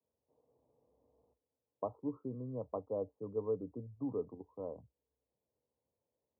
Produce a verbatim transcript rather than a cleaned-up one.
Послушай меня, пока я все говорю, ты дура глухая.